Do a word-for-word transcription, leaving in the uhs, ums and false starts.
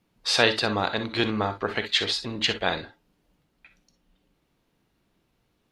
Saitama and Gunma Prefectures in Japan.